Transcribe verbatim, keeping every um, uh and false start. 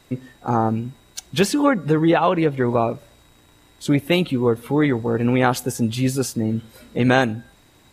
um, just, Lord, the reality of your love. So we thank you, Lord, for your word, and we ask this in Jesus' name. Amen.